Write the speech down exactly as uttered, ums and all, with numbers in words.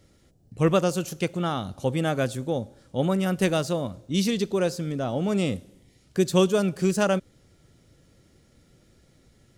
벌 받아서 죽겠구나 겁이 나가지고 어머니한테 가서 이실직고를 했습니다. 어머니, 그 저주한 그 사람